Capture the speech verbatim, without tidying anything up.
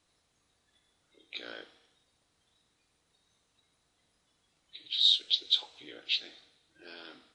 There we go. Just switch to the top view actually. Um,